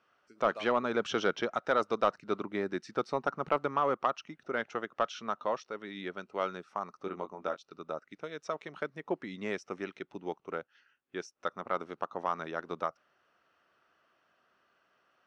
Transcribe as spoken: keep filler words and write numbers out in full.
Tak, wzięła najlepsze rzeczy, a teraz dodatki do drugiej edycji. To są tak naprawdę małe paczki, które jak człowiek patrzy na koszt i ewentualny fan, który mogą dać te dodatki, to je całkiem chętnie kupi i nie jest to wielkie pudło, które jest tak naprawdę wypakowane jak dodatek.